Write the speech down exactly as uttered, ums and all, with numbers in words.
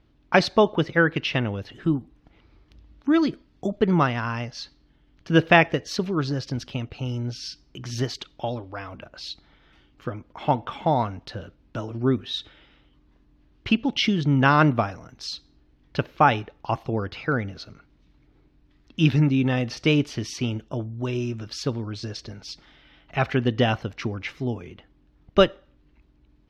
I spoke with Erica Chenoweth, who really opened my eyes to the fact that civil resistance campaigns exist all around us, from Hong Kong to Belarus. People choose nonviolence to fight authoritarianism. Even the United States has seen a wave of civil resistance after the death of George Floyd. But